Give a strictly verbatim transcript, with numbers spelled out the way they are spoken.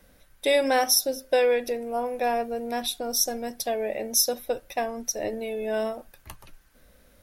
Dumas was buried in Long Island National Cemetery in Suffolk County, New York.